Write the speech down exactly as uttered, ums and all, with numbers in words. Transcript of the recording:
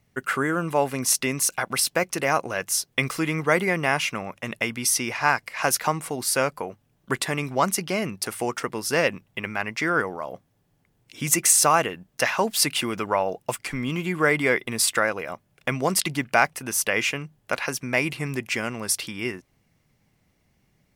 a career involving stints at respected outlets, including Radio National and A B C Hack, has come full circle, returning once again to four Z Z Z in a managerial role. He's excited to help secure the role of community radio in Australia and wants to give back to the station that has made him the journalist he is.